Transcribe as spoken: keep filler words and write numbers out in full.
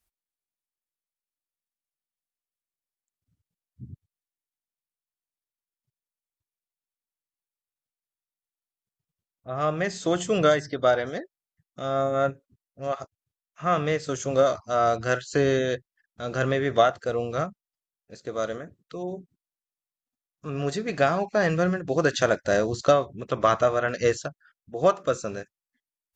हाँ, मैं सोचूंगा इसके बारे में। आ, आ, हाँ, मैं सोचूंगा, आ, घर से आ, घर में भी बात करूंगा इसके बारे में। तो मुझे भी गांव का एनवायरनमेंट बहुत अच्छा लगता है, उसका मतलब वातावरण ऐसा बहुत पसंद है।